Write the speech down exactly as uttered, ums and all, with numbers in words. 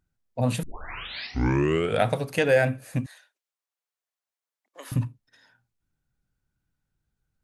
وأنا شُفت أعتقد كده يعني.